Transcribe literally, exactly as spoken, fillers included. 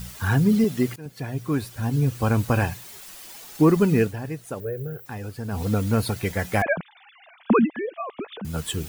हामीले देख्न चाहेको स्थानीय परम्परा पूर्व निर्धारित समयमा आयोजना हुन नसकेका कारण छु।